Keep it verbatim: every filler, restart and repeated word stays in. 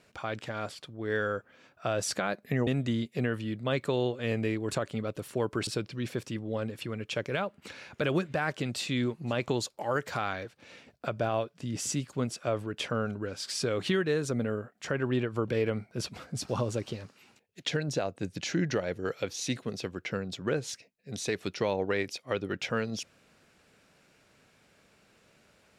podcast where uh, Scott and Wendy interviewed Michael, and they were talking about the four percent, so three fifty-one if you want to check it out. But I went back into Michael's archive about the sequence of return risks. So here it is. I'm going to try to read it verbatim as, as well as I can. It turns out that the true driver of sequence of returns risk and safe withdrawal rates are the returns